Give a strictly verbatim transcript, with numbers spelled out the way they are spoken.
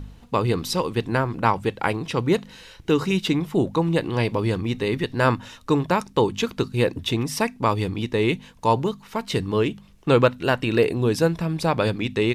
Bảo hiểm xã hội Việt Nam Đào Việt Ánh cho biết, từ khi chính phủ công nhận Ngày Bảo hiểm y tế Việt Nam, công tác tổ chức thực hiện chính sách bảo hiểm y tế có bước phát triển mới. Nổi bật là tỷ lệ người dân tham gia bảo hiểm y tế